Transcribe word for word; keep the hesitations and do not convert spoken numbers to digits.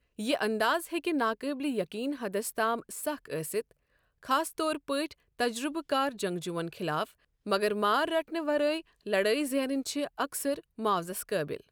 یہِ انٛداز ہیٚکہِ ناقٲبلِ یقیٖن حدس تام سخ ٲسِتھ، خاص طور پٲٹھۍ تجرُبہٕ کار جنگجوٗوَن خٕلاف، مگر مار رٹنہٕ ورٲے لڑٲے زینٕنۍ چھِ اکثر معاوضَس قٲبل۔